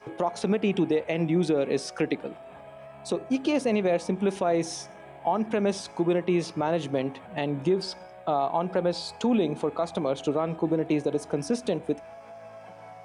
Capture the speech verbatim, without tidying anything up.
proximity to the end user is critical. So E K S Anywhere simplifies on-premise Kubernetes management and gives uh, on-premise tooling for customers to run Kubernetes that is consistent with